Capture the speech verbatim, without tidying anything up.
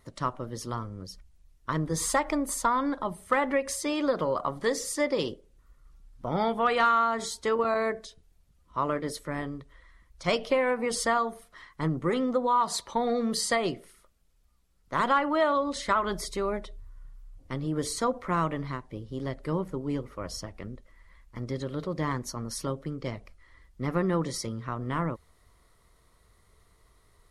the top of his lungs. "I'm the second son of Frederick Seelittle of this city." "Bon voyage, Stuart," hollered his friend. "Take care of yourself and bring the Wasp home safe." "That I will," shouted Stuart. And he was so proud and happy he let go of the wheel for a second and did a little dance on the sloping deck, never noticing how narrow